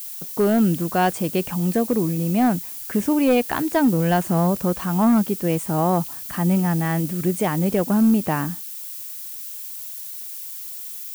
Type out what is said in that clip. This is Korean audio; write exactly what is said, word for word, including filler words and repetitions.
가끔 누가 제게 경적을 울리면 그 소리에 깜짝 놀라서 더 당황하기도 해서 가능한 한 누르지 않으려고 합니다.